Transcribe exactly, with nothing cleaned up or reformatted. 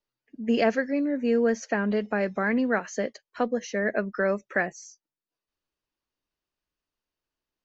The Evergreen Review was founded by Barney Rossett, publisher of Grove Press.